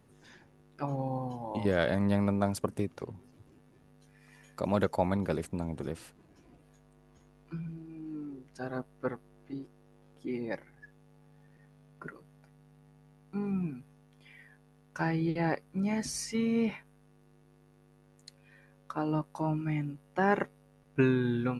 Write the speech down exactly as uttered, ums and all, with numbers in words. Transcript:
Oh. Iya, yang yang tentang seperti itu. Kamu ada komen gak, Liv, tentang itu, Liv? Hmm, cara berpikir growth. Hmm, kayaknya sih kalau komentar belum